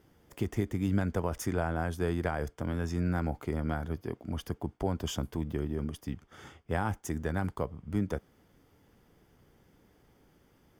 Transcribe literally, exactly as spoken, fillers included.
Két hétig így ment a vacillálás, de így rájöttem, hogy ez így nem oké, mert hogy most akkor pontosan tudja, hogy ő most így játszik, de nem kap büntet.